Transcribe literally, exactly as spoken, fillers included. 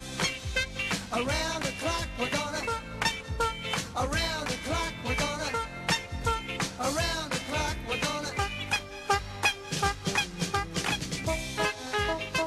Around the clock we're gonna, around the clock we're gonna, around the clock we're gonna.